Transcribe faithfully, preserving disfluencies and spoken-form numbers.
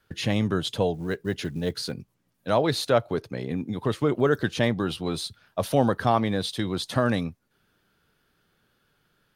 Chambers told R- Richard Nixon. It always stuck with me. And of course, Whit- Whittaker Chambers was a former communist who was turning